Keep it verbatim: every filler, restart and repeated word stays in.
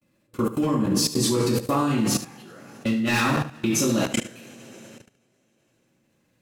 Performance is what defines Acura, and now it's electric.